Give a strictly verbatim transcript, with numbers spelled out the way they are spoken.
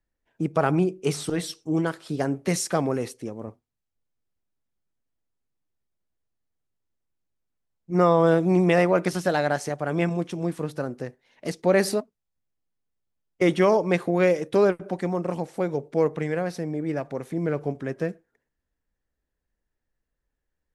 Y para mí eso es una gigantesca molestia, bro. No, eh, ni me da igual que esa sea la gracia. Para mí es mucho, muy frustrante. Es por eso que yo me jugué todo el Pokémon Rojo Fuego por primera vez en mi vida. Por fin me lo completé.